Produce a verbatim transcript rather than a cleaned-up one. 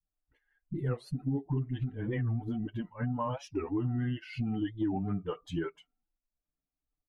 Die ersten urkundlichen Erwähnungen sind mit dem Einmarsch der römischen Legionen datiert.